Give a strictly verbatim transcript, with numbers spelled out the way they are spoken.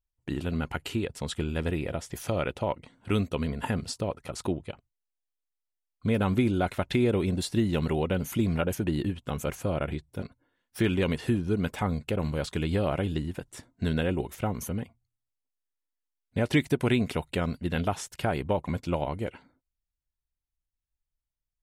Bilen med paket som skulle levereras till företag runt om i min hemstad Karlskoga. Medan villakvarter och industriområden flimrade förbi utanför förarhytten fyllde jag mitt huvud med tankar om vad jag skulle göra i livet nu när det låg framför mig. När jag tryckte på ringklockan vid en lastkaj bakom ett lager